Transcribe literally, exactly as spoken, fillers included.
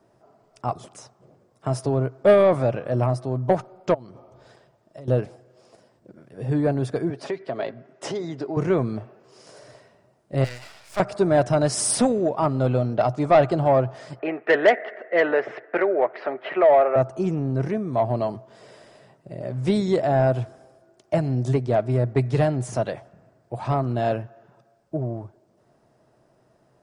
allt. Han står över, eller han står bortom, eller hur jag nu ska uttrycka mig, tid och rum. Eh, faktum är att han är så annorlunda att vi varken har intellekt eller språk som klarar att inrymma honom. Eh, vi är ändliga, vi är begränsade, och han är